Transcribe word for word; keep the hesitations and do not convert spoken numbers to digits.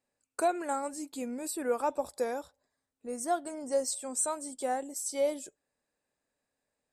Comme l'a indiqué Monsieur le rapporteur, les organisations syndicales siègent